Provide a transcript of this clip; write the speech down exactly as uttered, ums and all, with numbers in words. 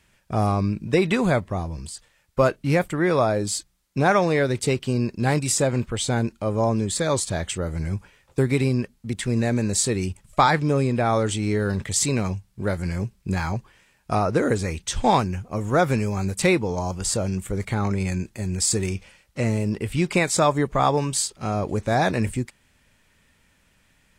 Um, they do have problems. But you have to realize, not only are they taking ninety-seven percent of all new sales tax revenue, they're getting, between them and the city, five million dollars a year in casino revenue now. Uh, there is a ton of revenue on the table all of a sudden for the county and, and the city. And if you can't solve your problems uh, with that, and if you